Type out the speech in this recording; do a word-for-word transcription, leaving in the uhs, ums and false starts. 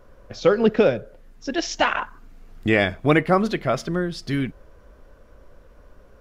I certainly could. So just stop. Yeah, when it comes to customers, dude,